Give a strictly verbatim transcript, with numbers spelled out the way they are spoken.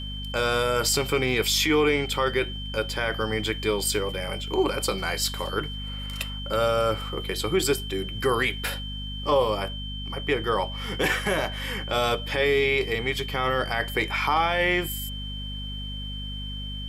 Uh, Symphony of Shielding. Target attack or magic deals zero damage. Oh, that's a nice card. Uh, okay, so who's this dude? Garip. Oh, I might be a girl. uh, pay a magic counter. Activate Hive.